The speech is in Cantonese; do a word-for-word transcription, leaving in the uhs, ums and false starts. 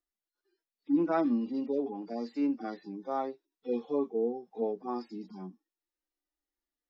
點解唔見到黃大仙大成街對開嗰個巴士站？